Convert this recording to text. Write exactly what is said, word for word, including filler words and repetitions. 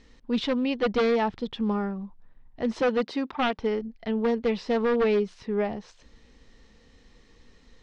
We shall meet the day after tomorrow." And so the two parted and went their several ways to rest.